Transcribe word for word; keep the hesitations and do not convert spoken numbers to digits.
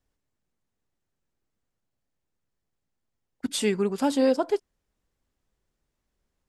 그치. 그리고 사실 서태지